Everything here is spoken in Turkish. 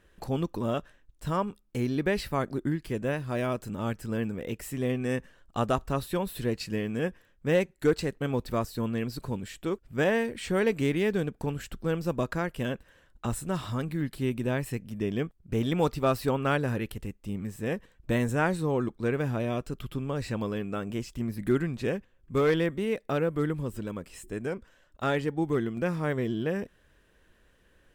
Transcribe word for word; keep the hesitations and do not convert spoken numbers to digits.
konukla tam elli beş farklı ülkede hayatın artılarını ve eksilerini, adaptasyon süreçlerini ve göç etme motivasyonlarımızı konuştuk. Ve şöyle geriye dönüp konuştuklarımıza bakarken aslında hangi ülkeye gidersek gidelim belli motivasyonlarla hareket ettiğimizi, benzer zorlukları ve hayata tutunma aşamalarından geçtiğimizi görünce böyle bir ara bölüm hazırlamak istedim. Ayrıca bu bölümde Hayvel ile